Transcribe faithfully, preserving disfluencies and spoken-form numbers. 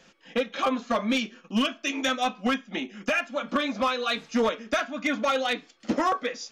It comes from me lifting them up with me. That's what brings my life joy. That's what gives my life purpose.